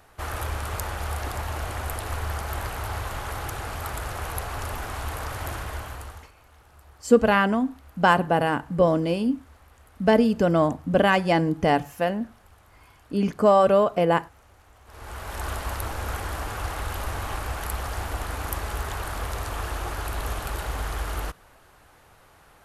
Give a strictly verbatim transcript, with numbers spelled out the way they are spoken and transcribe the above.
Soprano Barbara Bonney, baritono Brian Terfel, il coro è la